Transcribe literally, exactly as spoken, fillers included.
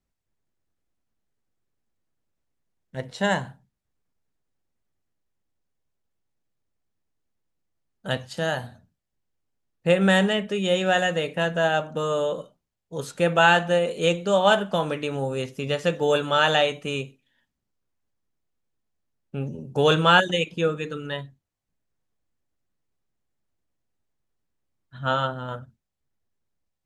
अच्छा। अच्छा। फिर मैंने तो यही वाला देखा था। अब उसके बाद एक दो और कॉमेडी मूवीज थी, जैसे गोलमाल आई थी। गोलमाल देखी होगी तुमने। हाँ हाँ।